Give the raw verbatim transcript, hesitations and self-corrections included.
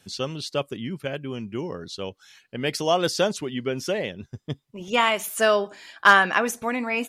some of the stuff that you've had to endure. So it makes a lot of sense what you've been saying. Yes. So um, I was born and raised